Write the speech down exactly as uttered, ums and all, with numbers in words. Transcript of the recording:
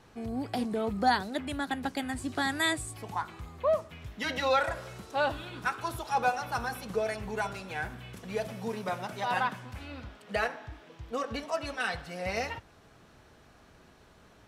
Uh, Endo banget dimakan pakai nasi panas. Suka. Uh, jujur, uh. aku suka banget sama si goreng guramenya. Dia tuh gurih banget ya kan. Dan Nurdin kok diem aja?